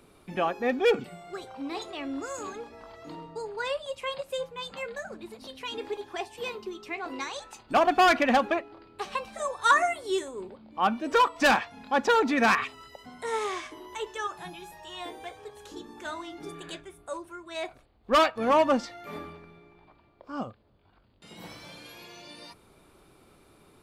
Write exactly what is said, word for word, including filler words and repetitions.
Nightmare Moon! Wait, Nightmare Moon? Well, why are you trying to save Nightmare Moon? Isn't she trying to put Equestria into eternal night? Not if I can help it! And who are you? I'm the Doctor! I told you that! I don't understand, but let's keep going just to get this over with. Right, we're almost... Oh.